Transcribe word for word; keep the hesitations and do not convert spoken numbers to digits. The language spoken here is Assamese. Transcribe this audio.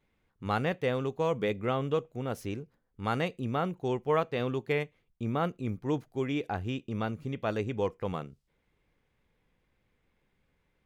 মানে তেওঁলোকৰ বেকগ্ৰাউণ্ডত কোন আছিল মানে ইমান ক'ৰ পৰা তেওঁলোকে ইমান ইমপ্ৰুভ কৰি আহি ইমানখিনি পালেহি বৰ্তমান